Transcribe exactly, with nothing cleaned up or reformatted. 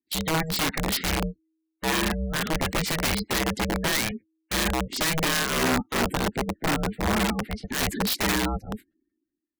staatszaken maar goed, dat is het is natuurlijk bij. Zijn daar al over de telefoon voor, of is het uitgesteld, of